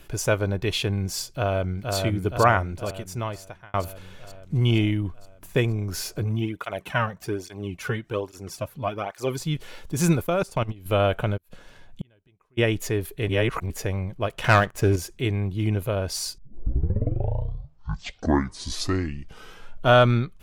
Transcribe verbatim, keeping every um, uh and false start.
per seven additions um, to um, the brand. Um, like it's nice to have um, new things and new kind of characters and new troop builders and stuff like that. Because obviously, this isn't the first time you've uh, kind of you know been creative in creating like characters in universe. That's great to see. Um,